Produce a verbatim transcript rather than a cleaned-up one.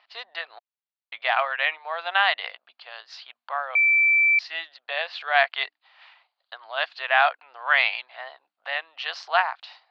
Sid didn't like Goward any more than I did, because he'd borrowed Sid's best racket and left it out in the rain, and then just laughed.